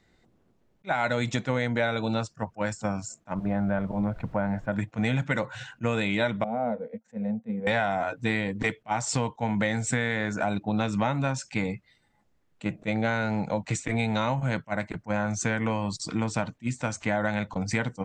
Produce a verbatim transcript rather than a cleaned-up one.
Claro, y yo te voy a enviar algunas propuestas también de algunos que puedan estar disponibles, pero lo de ir al bar, excelente idea. De, de paso, convences a algunas bandas que, que tengan o que estén en auge para que puedan ser los, los artistas que abran el concierto.